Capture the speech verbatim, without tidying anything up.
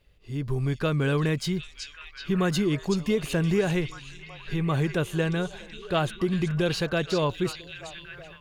ही भूमिका मिळवण्याची ही माझी एकुलती एक संधी आहे हे माहीत असल्यानं कास्टिंग दिग्दर्शकाच्या ऑफिस